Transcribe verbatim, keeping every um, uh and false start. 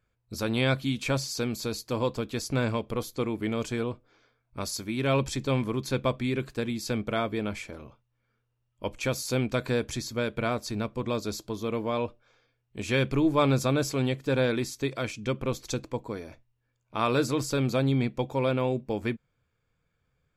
Za nějaký čas jsem se z tohoto těsného prostoru vynořil a svíral přitom v ruce papír, který jsem právě našel. Občas jsem také při své práci na podlaze spozoroval, že průvan zanesl některé listy až do prostřed pokoje a lezl jsem za nimi po kolenou po vyb...